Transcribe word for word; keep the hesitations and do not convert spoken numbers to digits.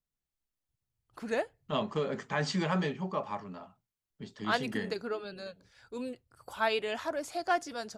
그래? 어, 그, 그 단식을 하면 효과 바로 나. 그것이 되게 아니, 근데 신기해. 그러면은 음, 과일을 하루에 세 가지만